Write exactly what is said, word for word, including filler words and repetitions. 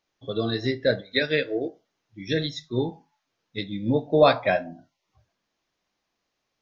Dans les États du Guerrero, du Jalisco et du Michoacán.